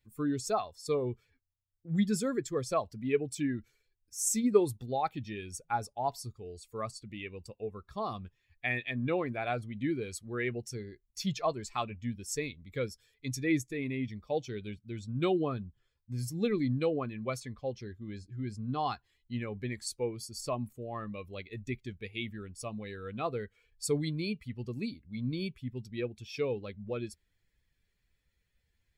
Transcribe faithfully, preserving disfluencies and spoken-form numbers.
for yourself. So we deserve it to ourselves to be able to see those blockages as obstacles for us to be able to overcome. And, and knowing that as we do this, we're able to teach others how to do the same. Because in today's day and age and culture, there's there's no one, there's literally no one in Western culture who is who is not, you know, been exposed to some form of like addictive behavior in some way or another. So we need people to lead. We need people to be able to show like what is